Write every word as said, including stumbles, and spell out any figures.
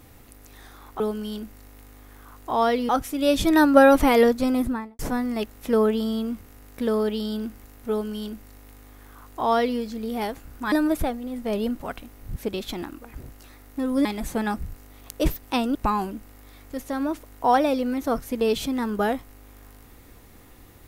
bromine. Or oxidation number of halogen is minus one, like fluorine, chlorine, bromine. All usually have minus number seven is very important. Oxidation number. The rule minus one. If any compound, so sum of all elements oxidation number